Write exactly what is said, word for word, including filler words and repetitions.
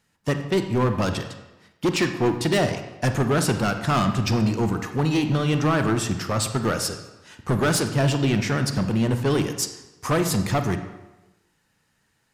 that fit your budget. Get your quote today at Progressive dot com to join the over twenty-eight million drivers who trust Progressive. Progressive Casualty Insurance Company and Affiliates. Price and coverage